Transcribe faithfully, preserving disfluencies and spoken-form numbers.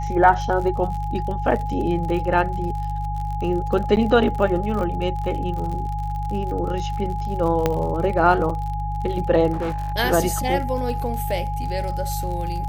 si lasciano dei conf- i confetti in dei grandi in contenitori e poi ognuno li mette in un, in un recipientino regalo e li prende. Ah, si servono i confetti, vero, da soli?